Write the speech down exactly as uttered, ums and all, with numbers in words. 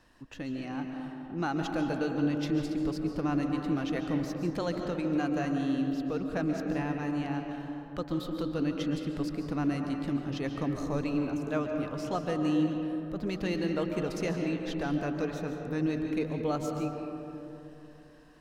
učenia. Máme štandard odbornej činnosti poskytované deťom a žiakom s intelektovým nadaním, s poruchami správania. Potom sú to odborné činnosti poskytované deťom a žiakom chorým a zdravotne oslabeným. Potom je to jeden veľký rozsiahlý štandard, ktorý sa venuje takej oblasti